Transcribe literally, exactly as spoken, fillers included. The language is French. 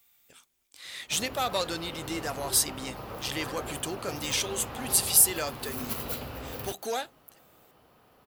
Je n'ai pas abandonné l'idée d'avoir ces biens. Je les vois plutôt comme des choses plus difficiles à obtenir. Pourquoi?